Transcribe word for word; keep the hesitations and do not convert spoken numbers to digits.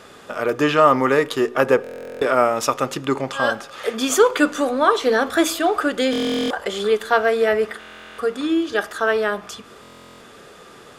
Elle a déjà un mollet qui est adapté à un certain type de contraintes. Euh, disons que pour moi, j'ai l'impression que déjà, je l'ai travaillé avec Cody, je l'ai retravaillé un petit peu.